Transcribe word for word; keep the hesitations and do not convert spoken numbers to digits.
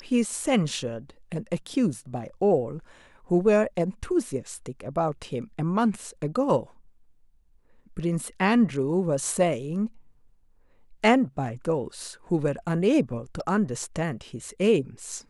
He is censured and accused by all who were enthusiastic about him a month ago. Prince Andrew was saying, and by those who were unable to understand his aims.